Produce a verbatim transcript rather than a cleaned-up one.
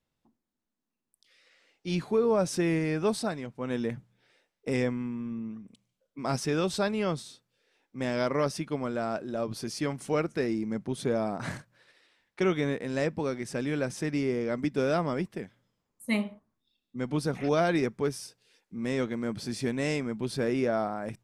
Y juego hace dos años, ponele. Em, Hace dos años me agarró así como la, la obsesión fuerte y me puse a... Creo que en en la época que salió la serie Gambito de Dama, ¿viste? Sí. Me puse a jugar y después medio que me obsesioné y me puse ahí a